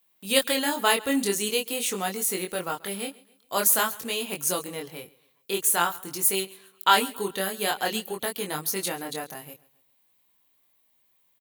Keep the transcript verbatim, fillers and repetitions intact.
یہ قلعہ وائپن جزیرے کے شمالی سرے پر واقع ہے اور ساخت میں ہیکزاگونل ہے، ایک ساخت جسے آئی کوٹا یا علی کوٹا کے نام سے جانا جاتا ہے۔